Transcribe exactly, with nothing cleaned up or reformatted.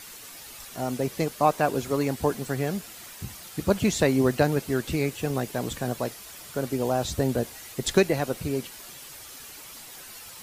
Um, they think, thought that was really important for him. What did you say? You were done with your T H M? Like that was kind of like going to be the last thing, but it's good to have a P H D.